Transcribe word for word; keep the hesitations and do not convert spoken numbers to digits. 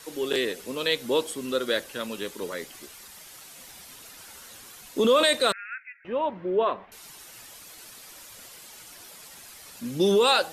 तो बोले, उन्होंने एक बहुत सुंदर व्याख्या मुझे प्रोवाइड की। उन्होंने कहा कि जो बुआ बुआ